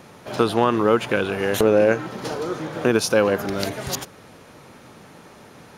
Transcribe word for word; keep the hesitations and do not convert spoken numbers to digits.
Those one roach guys are here. Over there. I need to stay away from them.